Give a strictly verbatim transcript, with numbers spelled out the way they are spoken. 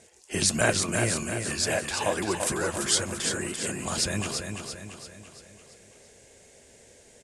His mausoleum is at Hollywood Forever Cemetery in Los Angeles.